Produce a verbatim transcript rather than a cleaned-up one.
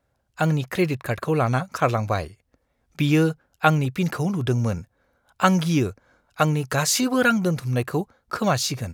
आंनि क्रेडिट कार्डखौ लाना खारलांबाय। बियो आंनि पिनखौ नुदोंमोन। आं गियो आंनि गासिबो रां दोनथुमनायखौ खोमासिगोन।